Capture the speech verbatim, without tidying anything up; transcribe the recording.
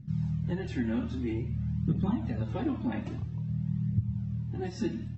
And it turned out to be the plankton, the phytoplankton. And I said,